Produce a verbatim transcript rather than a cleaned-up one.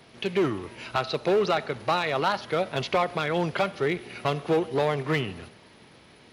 to do. I suppose I could buy Alaska and start my own country, unquote Lauren Green.